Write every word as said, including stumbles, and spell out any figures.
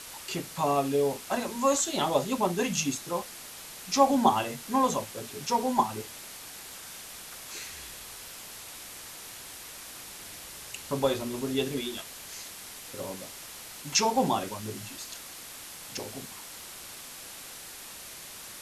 Che palle, oh. Allora, voglio dire una cosa, io quando registro gioco male, non lo so perché, gioco male. Poi sono pure dietro Vigna, però vabbè. Gioco male quando registro, gioco male.